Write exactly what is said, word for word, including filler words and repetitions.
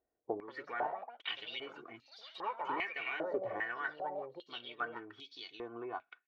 ผมรู้สึกว่าอาจจะไม่ได้สวยทีนี้แต่ว่าสุดท้ายแล้วอ่ะมันมีวันหนึ่งที่เกลียดเรื่องเลือก